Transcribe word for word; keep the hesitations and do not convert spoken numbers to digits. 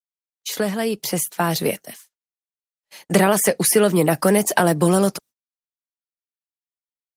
Šlehla jí přes tvář větev. Drala se usilovně nakonec, ale bolelo to